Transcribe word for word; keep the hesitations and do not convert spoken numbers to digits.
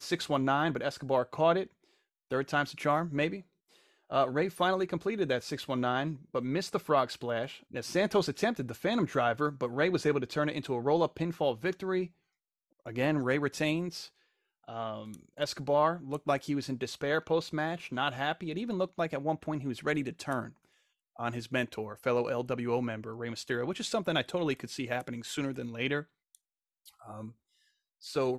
six one nine, but Escobar caught it. Third time's the charm, maybe. Uh, Ray finally completed that six one nine, but missed the frog splash. Now, Santos attempted the Phantom Driver, but Ray was able to turn it into a roll-up pinfall victory. Again, Ray retains. Um, Escobar looked like he was in despair post-match, not happy. It even looked like at one point he was ready to turn on his mentor, fellow L W O member, Rey Mysterio, which is something I totally could see happening sooner than later. Um, so